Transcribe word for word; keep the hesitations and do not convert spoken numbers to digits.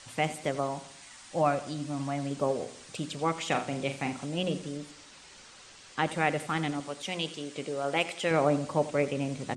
festival, or even when we go teach workshop in different communities, I try to find an opportunity to do a lecture or incorporate it into the